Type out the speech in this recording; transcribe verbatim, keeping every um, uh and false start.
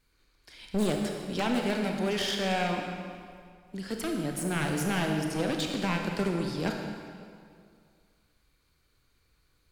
Нет, я, наверное, больше... Хотя нет, знаю, знаю из девочки, да, которые уехали.